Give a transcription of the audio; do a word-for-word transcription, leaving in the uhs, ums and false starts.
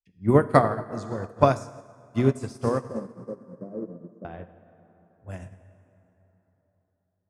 your car is worth, plus view its historical and value on the side when